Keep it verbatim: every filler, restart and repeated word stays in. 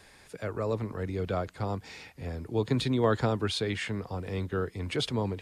at relevant radio dot com, and we'll continue our conversation on anger in just a moment.